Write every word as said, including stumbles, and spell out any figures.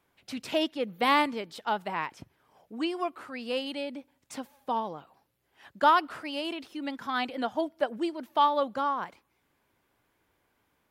to take advantage of that. We were created to follow. God created humankind in the hope that we would follow God.